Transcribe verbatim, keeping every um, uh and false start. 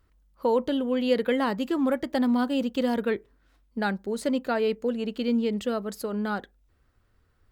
Hotel ஊழியர்கள் அதிக முரட்டுத்தனமாக இருக்கிறார்கள். நான் பூசணிக்காயைப் போல் இருக்கிறேன் என்று அவர் சொன்னார்.